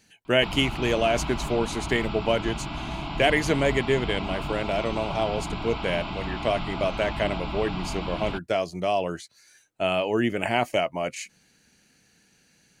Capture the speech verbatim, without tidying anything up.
Brad Keithley, Alaskans for Sustainable Budgets. That is a mega dividend, my friend. I don't know how else to put that when you're talking about that kind of avoidance of one hundred thousand dollars uh, or even half that much.